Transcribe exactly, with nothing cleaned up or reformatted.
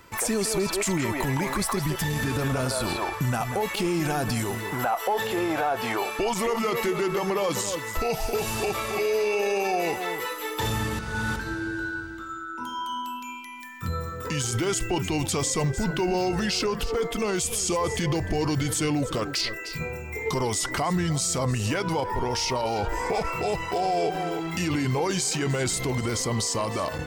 Ceo svet čuje koliko ste bitni Deda Mrazu na OK Radio. Na OK Radio. Pozdravljate Deda Mraz. Ho, ho, ho, ho. Iz Despotovca sam putovao više od petnaest sati do porodice Lukač. Kroz kamin sam jedva prošao. Ho, ho, ho. Illinois je mesto gde sam sada.